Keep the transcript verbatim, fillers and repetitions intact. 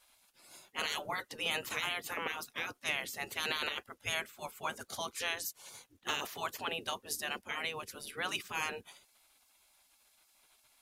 And I worked the entire time I was out there. Santana and I prepared for Fourth of Cultures, uh, four twenty Dopest Dinner Party, which was really fun.